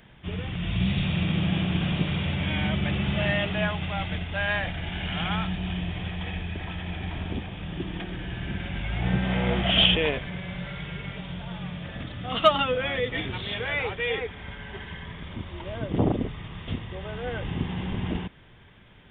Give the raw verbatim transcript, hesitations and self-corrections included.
เป็นเต้เร็วกว่าเป็นเต้shit oh hey hey